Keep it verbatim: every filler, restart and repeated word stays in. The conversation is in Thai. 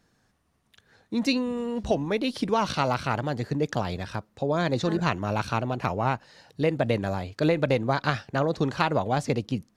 จริงๆผมไม่ได้คิดว่าราคาราคาน้ำมันจะขึ้นได้ไกลนะครับเพราะว่าในช่วงที่ผ่านมาราคาน้ำมันถามว่าเล่นประเด็นอะไรก็เล่นประเด็นว่าอ่ะนักลงทุนคาดหวังว่าเศรษฐกิจ